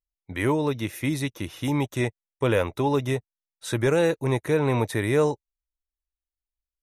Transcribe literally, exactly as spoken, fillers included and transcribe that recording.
Биологи, физики, химики, палеонтологи, собирая уникальный материал,